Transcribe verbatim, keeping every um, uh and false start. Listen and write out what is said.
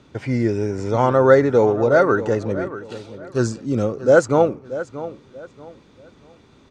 if he is exonerated or whatever the case may be, because you know that's going that's going that's going